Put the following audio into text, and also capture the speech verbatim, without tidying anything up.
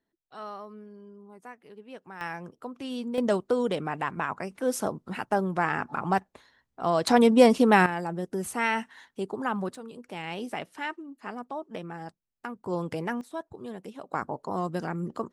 Ờ, ngoài ra cái, cái việc mà công ty nên đầu tư để mà đảm bảo cái cơ sở hạ tầng và bảo mật ờ, cho nhân viên khi mà làm việc từ xa thì cũng là một trong những cái giải pháp khá là tốt để mà tăng cường cái năng suất cũng như là cái hiệu quả của co- việc làm công